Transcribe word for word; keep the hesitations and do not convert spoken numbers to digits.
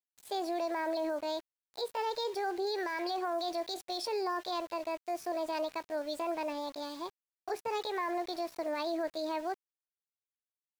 से जुड़े मामले हो गए, इस तरह के जो भी मामले होंगे जो कि स्पेशल लॉ के अंतर्गत सुने जाने का प्रोविज़न बनाया गया है, उस तरह के मामलों की जो सुनवाई होती है वो